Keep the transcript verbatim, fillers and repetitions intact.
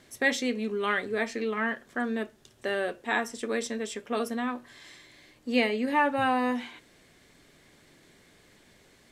Especially if you learn, you actually learn from the, the past situation that you're closing out. Yeah, you have a...